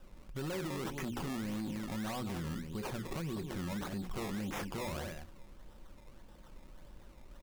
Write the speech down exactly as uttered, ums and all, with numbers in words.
The lady was continuing an argument which had previously brought me to joy.